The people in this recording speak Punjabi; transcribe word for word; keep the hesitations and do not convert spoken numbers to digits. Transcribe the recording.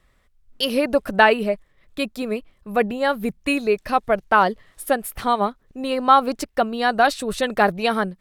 ਇਹ ਦੁਖਦਾਈ ਹੈ ਕੀ ਕਿਵੇਂ ਵੱਡੀਆਂ ਵਿੱਤੀ ਲੇਖਾ ਪੜਤਾਲ ਸੰਸਥਾਵਾਂ ਨਿਯਮਾਂ ਵਿੱਚ ਕਮੀਆਂ ਦਾ ਸ਼ੋਸ਼ਣ ਕਰਦੀਆਂ ਹਨ।